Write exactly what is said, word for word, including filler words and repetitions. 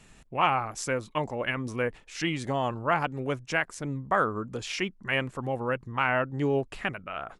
"Why," says Uncle Emsley, "she's gone riding with Jackson Bird, the sheep man from over at Mired Mule, Canada."